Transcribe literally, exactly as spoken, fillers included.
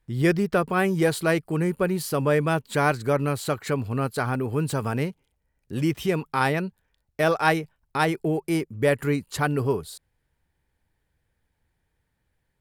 यदि तपाईँ यसलाई कुनै पनि समयमा चार्ज गर्न सक्षम हुन चाहनुहुन्छ भने लिथियम आयन, एलआई आइओए ब्याट्री छान्नुहोस्।